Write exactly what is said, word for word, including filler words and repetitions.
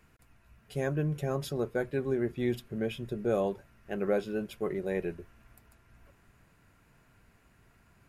Camden Council effectively refused permission to build, and the residents were elated.